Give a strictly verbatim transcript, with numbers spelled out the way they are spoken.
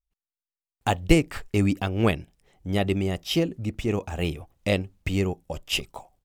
Adek ewi ang'wen nyadi mia achiel gi piero ariyo en piero ochiko.